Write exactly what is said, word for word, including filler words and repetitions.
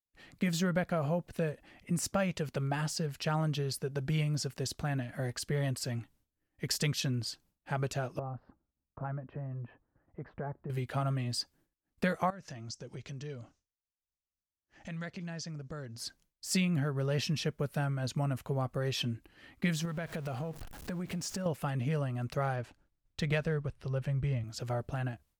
gives Rebecca hope that, in spite of the massive challenges that the beings of this planet are experiencing, extinctions, habitat loss, climate change, extractive economies, there are things that we can do. And recognizing the birds, seeing her relationship with them as one of cooperation, gives Rebecca the hope that we can still find healing and thrive, together with the living beings of our planet.